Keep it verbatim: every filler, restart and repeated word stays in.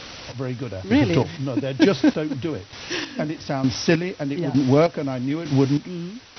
not very good at really? it at all. No, they just don't do it. And it sounds silly, and it yeah. wouldn't work, and I knew it wouldn't. Mm.